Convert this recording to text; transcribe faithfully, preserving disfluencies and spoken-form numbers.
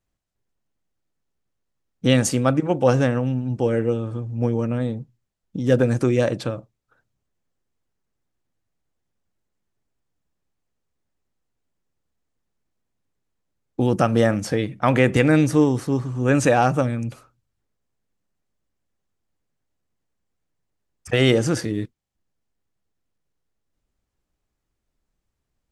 Y encima, tipo, puedes tener un poder muy bueno y, y ya tenés tu vida hecha. Uh, también, sí. Aunque tienen sus sus sus densidades también. Sí, eso sí.